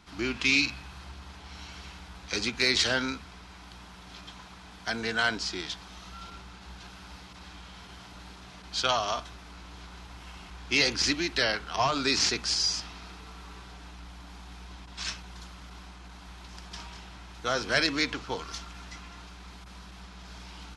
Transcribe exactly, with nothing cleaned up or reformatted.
beauty, education and renunciation. So, he exhibited all these six. It was very beautiful.